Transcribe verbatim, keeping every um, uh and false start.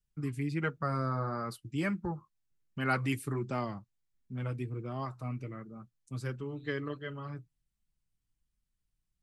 difíciles para su tiempo, me las disfrutaba. Me las disfrutaba bastante, la verdad. No sé tú qué es lo que más